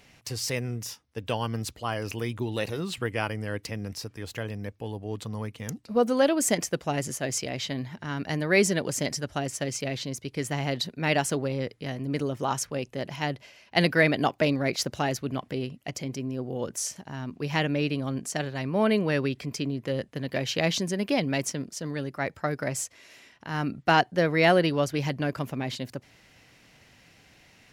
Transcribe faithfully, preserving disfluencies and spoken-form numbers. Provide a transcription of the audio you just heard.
to send the Diamonds players legal letters regarding their attendance at the Australian Netball Awards on the weekend? Well, the letter was sent to the Players Association, um, and the reason it was sent to the Players Association is because they had made us aware yeah, in the middle of last week that had an agreement not been reached, the players would not be attending the awards. Um, we had a meeting on Saturday morning where we continued the, the negotiations and, again, made some, some really great progress. Um, but the reality was we had no confirmation if the